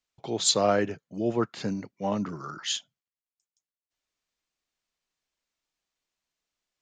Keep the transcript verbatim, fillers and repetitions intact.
local side Wolverhampton Wanderers.